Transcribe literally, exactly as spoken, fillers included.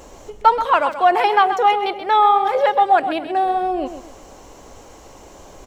ต้องขอรบกวนให้น้องช่วยนิดนึงให้ช่วยโปรโมทนิดนึง